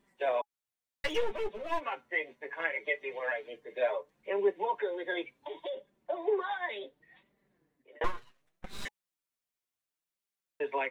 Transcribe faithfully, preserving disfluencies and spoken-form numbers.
So I use those warm-up things to kind of get me where I need to go. And with Walker, it was like, oh my! You know? It's like,